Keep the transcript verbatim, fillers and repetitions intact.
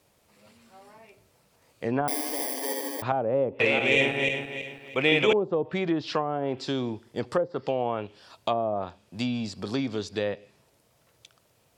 and not how to act. Amen. But anyway, doing so, Peter is trying to impress upon uh, these believers that